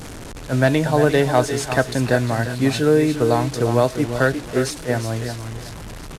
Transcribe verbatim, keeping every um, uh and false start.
The many holiday houses kept in Denmark usually belong to wealthy Perth-based families.